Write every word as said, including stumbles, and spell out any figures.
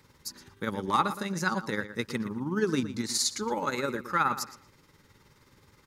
We have a lot of things out there that can really destroy other crops